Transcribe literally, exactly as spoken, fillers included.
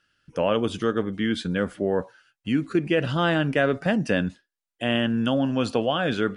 thought it was a drug of abuse, and therefore you could get high on gabapentin, and no one was the wiser